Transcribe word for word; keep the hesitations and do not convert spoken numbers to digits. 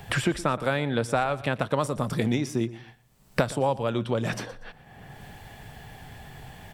Tous ceux qui s'entraînent le savent, quand tu recommences à t'entraîner, c'est t'asseoir pour aller aux toilettes.